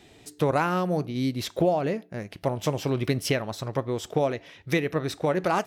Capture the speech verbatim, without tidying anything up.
questo ramo di, di scuole, eh, che poi non sono solo di pensiero, ma sono proprio scuole, vere e proprie scuole pratiche,